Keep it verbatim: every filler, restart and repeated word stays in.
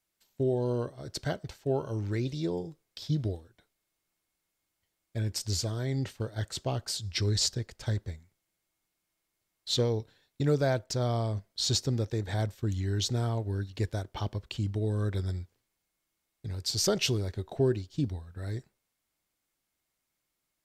for, it's a patent for a radial keyboard. And it's designed for Xbox joystick typing. So, you know that uh, system that they've had for years now where you get that pop-up keyboard and then, you know, it's essentially like a QWERTY keyboard, right?